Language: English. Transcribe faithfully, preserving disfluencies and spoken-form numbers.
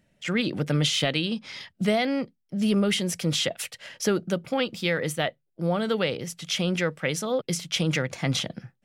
street with a machete, then the emotions can shift. So the point here is that one of the ways to change your appraisal is to change your attention.